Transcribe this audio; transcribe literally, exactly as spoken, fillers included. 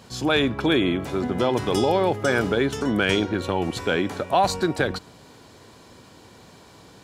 Slade Cleaves has developed a loyal fan base from Maine, his home state, to Austin, Texas.